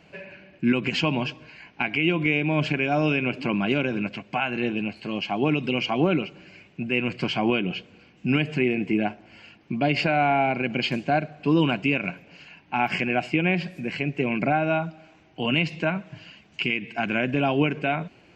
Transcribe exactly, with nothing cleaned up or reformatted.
lo que somos, aquello que hemos heredado de nuestros mayores, de nuestros padres, de nuestros abuelos, de los abuelos, de nuestros abuelos, nuestra identidad. Vais a representar toda una tierra, a generaciones de gente honrada, honesta, que a través de la huerta